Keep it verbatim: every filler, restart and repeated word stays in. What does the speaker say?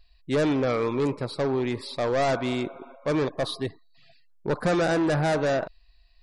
يمنع من تصور الصواب ومن قصده. وكما أن هذا